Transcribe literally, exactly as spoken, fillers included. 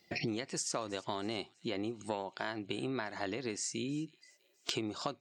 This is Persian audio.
نیت صادقانه یعنی واقعا به این مرحله رسید که میخواد